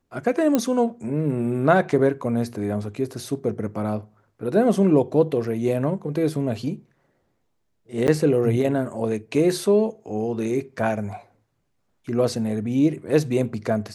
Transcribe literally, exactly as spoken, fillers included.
Acá tenemos uno, mm, nada que ver con este, digamos, aquí este es súper preparado, pero tenemos un locoto relleno, como te dices, un ají, y ese lo rellenan o de queso o de carne, y lo hacen hervir, es bien picante,